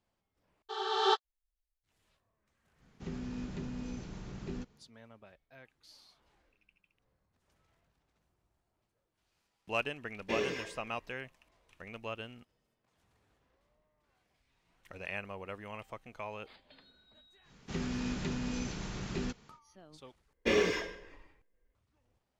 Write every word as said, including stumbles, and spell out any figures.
It's mana by X. Blood in, bring the blood in. There's some out there. Bring the blood in. Or the anima, whatever you want to fucking call it. So. so.